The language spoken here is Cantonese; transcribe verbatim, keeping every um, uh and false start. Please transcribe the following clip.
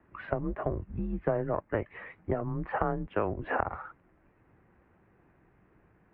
嬸同姨仔落嚟飲餐早茶